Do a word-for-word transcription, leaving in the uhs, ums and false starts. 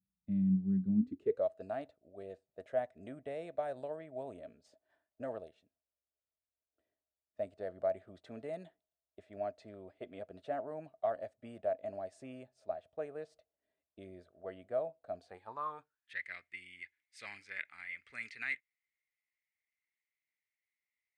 And we're going to kick off the night with the track New Day by Laurie Williams. No relation. Thank you to everybody who's tuned in. If you want to hit me up in the chat room, r f b dot n y c slash playlist is where you go. Come say hello. Check out the songs that I am playing tonight.